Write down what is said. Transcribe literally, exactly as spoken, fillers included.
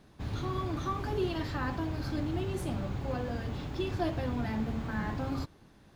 ห้องห้องก็ดีนะคะตอนกลางคืนนี่ไม่มีเสียงรบกวนเลยพี่เคยไปโรงแรมหนึ่งมาตอน